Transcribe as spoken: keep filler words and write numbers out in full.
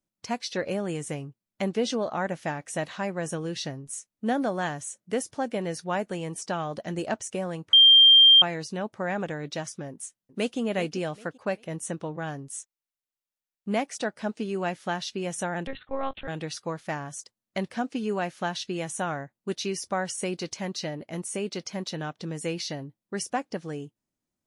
texture aliasing, and visual artifacts at high resolutions. Nonetheless, this plugin is widely installed and the upscaling requires no parameter adjustments, making it ideal for quick and simple runs. Next are ComfyUI Flash V S R underscore ultra underscore fast, and ComfyUI Flash V S R, which use sparse Sage attention and Sage attention optimization, respectively.